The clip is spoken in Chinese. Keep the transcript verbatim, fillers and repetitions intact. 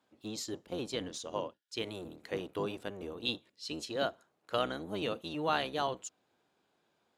衣饰配件的时候，建议你可以多一分留意。星期二可能会有意外要